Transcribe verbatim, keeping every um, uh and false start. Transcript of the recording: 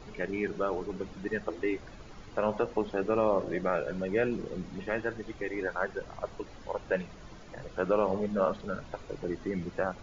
كارير بقى واظبط الدنيا. طب ليه؟ فانا قلت ادخل صيدله، يبقى المجال مش عايز ابني فيه كارير، انا عايز ادخل في حوارات تانيه. يعني صيدله هم ان اصلا افتح صيدليتين بتاع